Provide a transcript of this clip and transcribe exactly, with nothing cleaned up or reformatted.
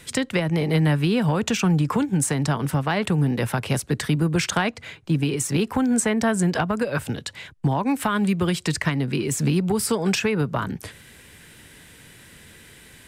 Werden in N R W heute schon die Kundencenter und Verwaltungen der Verkehrsbetriebe bestreikt. Die W S W-Kundencenter sind aber geöffnet. Morgen fahren, wie berichtet, keine W S W-Busse und Schwebebahnen.